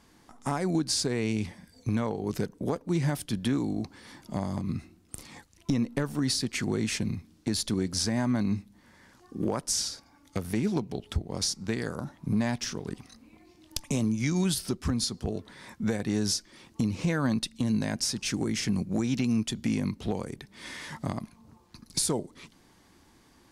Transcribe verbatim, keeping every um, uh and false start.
I would say no, that what we have to do um, in every situation is to examine what's available to us there naturally and use the principle that is inherent in that situation waiting to be employed. Um, so